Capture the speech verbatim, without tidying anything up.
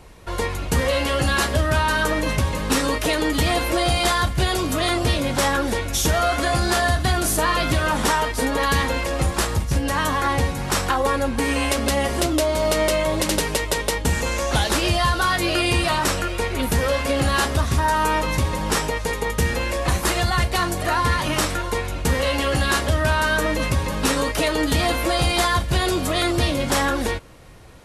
When you're not around, you can lift me up and bring me down. Show the love inside your heart tonight. Tonight, I wanna be a better man. Maria, Maria, you've broken up my heart. I feel like I'm crying when you're not around. You can lift me up and bring me down.